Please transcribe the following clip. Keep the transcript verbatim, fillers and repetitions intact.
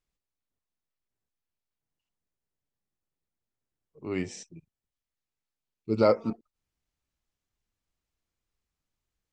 Uy, sí. Pues la,